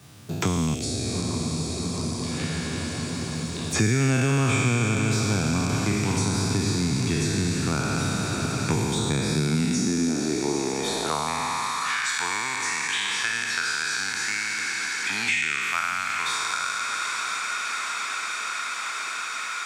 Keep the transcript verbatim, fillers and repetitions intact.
Cywilne domy své matky po cestě svých dětských let, polské silnici mezi polními stromy, spojující přísednice s vesnicí, v níž byl farní kostel.